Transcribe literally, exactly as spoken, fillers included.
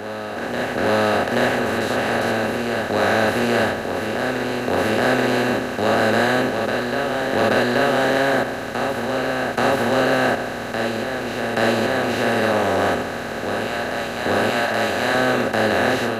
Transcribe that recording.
وعافية وبأمن وأمان وبلغنا أفضل أيام شهر رمضان وهي أيام العشر